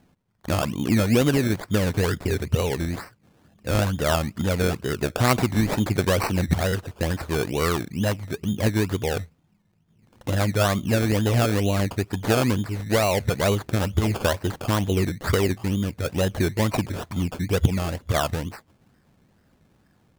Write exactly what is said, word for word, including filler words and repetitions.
um, you know, limited its military capabilities, and, um, you know, the, the, the contribution to the Russian Empire's defense were, were neg- negligible. And, um, you know, again, they had an alliance with the Germans as well, but that was kind of based off this convoluted trade agreement that led to a bunch of disputes and diplomatic problems.